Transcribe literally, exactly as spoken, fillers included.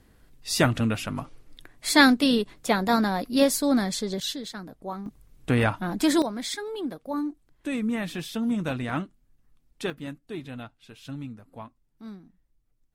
象征着什么？上帝讲到呢，耶稣呢是这世上的光。对呀，啊，就是我们生命的光。对面是生命的粮，这边对着呢是生命的光。嗯，